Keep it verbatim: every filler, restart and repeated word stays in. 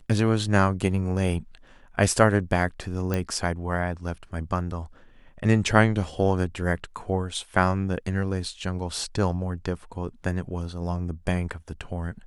As it was now getting late, I started back to the lakeside where I had left my bundle, and in trying to hold a direct course, found the interlaced jungle still more difficult than it was along the bank of the torrent.